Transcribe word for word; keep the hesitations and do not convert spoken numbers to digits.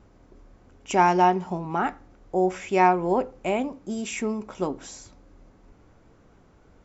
Jalan Hormat Ophir Road and Yishun Close